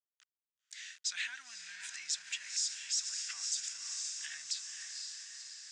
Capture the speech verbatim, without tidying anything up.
So how do I move these objects, select parts of them, and